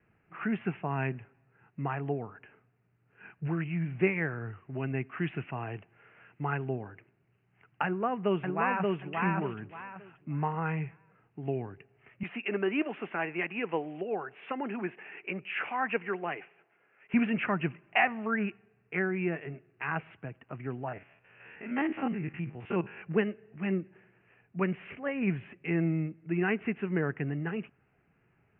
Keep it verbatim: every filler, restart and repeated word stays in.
crucified my Lord? Were you there when they crucified my Lord? I love those I last, love those last words, last, my Lord. You see, in a medieval society, the idea of a Lord, someone who is in charge of your life, he was in charge of every area and aspect of your life. It meant something to people. So when when when slaves in the United States of America in the nineteenth